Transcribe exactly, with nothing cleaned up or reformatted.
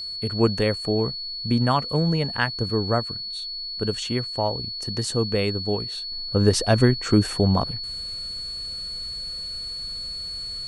It would, therefore, be not only an act of irreverence, but of sheer folly to disobey the voice of this ever-truthful mother.